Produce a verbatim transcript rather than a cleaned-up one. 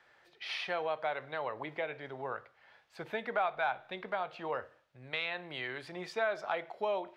show up out of nowhere. We've got to do the work. So think about that. Think about your man muse. And he says, I quote,